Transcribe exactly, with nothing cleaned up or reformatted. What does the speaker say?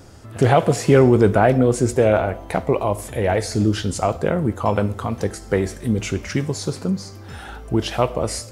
To help us here with the diagnosis, there are a couple of A I solutions out there. We call them context-based image retrieval systems, which help us